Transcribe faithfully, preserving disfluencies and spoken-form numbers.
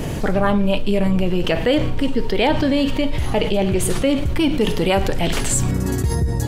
Programinė įranga veikia taip, kaip ji turėtų veikti, ar elgiasi taip, kaip ir turėtų elgtis.